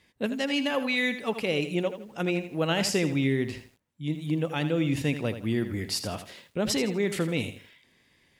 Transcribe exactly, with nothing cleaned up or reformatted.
I mean, not weird. Okay, you know, I mean, when I say weird, you you know, I know you think like weird, weird stuff, but I'm saying weird for me.